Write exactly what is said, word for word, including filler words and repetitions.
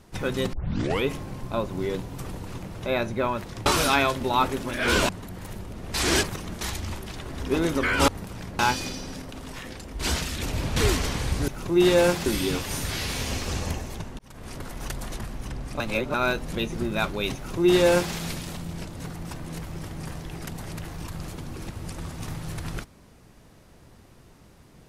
So did boy? That was weird. Hey, how's it going? When I unblock is when you really the back. Clear to you. Okay, now that basically that way is clear.